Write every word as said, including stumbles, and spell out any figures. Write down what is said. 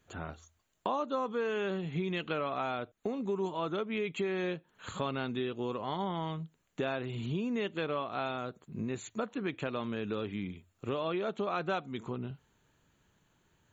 هست. آداب حین قرائت اون گروه آدابیه که خواننده قرآن در حین قرائت نسبت به کلام الهی رعایت و ادب میکنه.